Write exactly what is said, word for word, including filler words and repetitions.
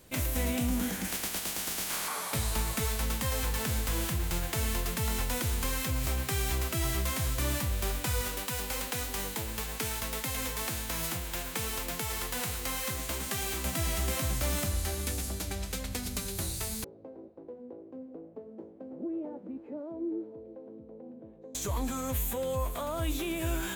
Stronger for a year.